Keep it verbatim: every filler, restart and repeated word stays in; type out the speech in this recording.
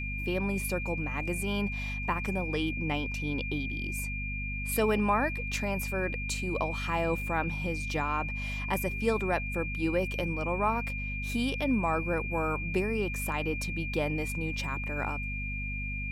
Family Circle magazine back in the late nineteen eighties. So when Mark transferred to Ohio from his job as a field rep for Buick in Little Rock, he and Margaret were very excited to begin this new chapter of